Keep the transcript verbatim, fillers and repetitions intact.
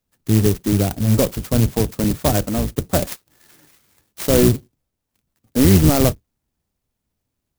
do this, do that, and then got to twenty-four, twenty-five, and I was depressed. So the reason I love